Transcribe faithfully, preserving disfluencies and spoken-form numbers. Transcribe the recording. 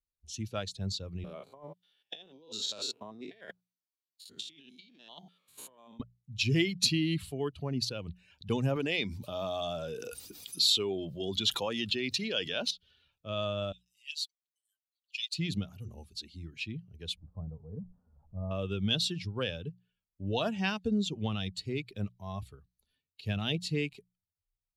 C FAX ten seventy dot com, and we'll discuss it on the air. Received an email from J T four twenty-seven. Don't have a name, uh, so we'll just call you J T, I guess. Uh, J T's, I don't know if it's a he or she. I guess we'll find out later. Uh, the message read, what happens when I take an offer? Can I take